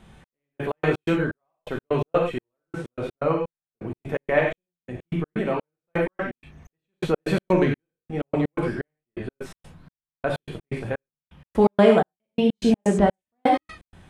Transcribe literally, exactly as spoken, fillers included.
If like the sugar drops or goes up, she lets us know that we can take action and keep her, you know, in safe range. It's just, uh, it's just going to be, you know, when you're with your grandkids, it's, that's just a piece of heaven. For Layla, it means she has a best friend,